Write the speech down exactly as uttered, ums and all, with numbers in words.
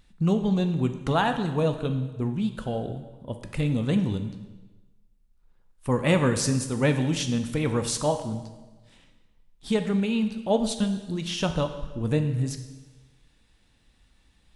Noblemen would gladly welcome the recall of the King of England. For ever since the revolution in favour of Scotland, he had remained obstinately shut up within his